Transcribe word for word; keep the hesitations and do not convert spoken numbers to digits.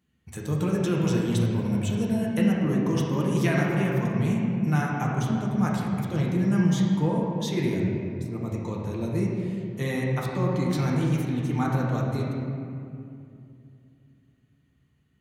Τώρα δεν ξέρω πώς θα γίνει στο επόμενο επεισόδιο. Είναι ένα απλοϊκό story για να βρει αφορμή να ακουστούν τα κομμάτια. Αυτό γιατί είναι ένα μουσικό serial στην πραγματικότητα. Δηλαδή ε, αυτό ότι ξανανοίγει η θρυλική μάτρα του Αττικ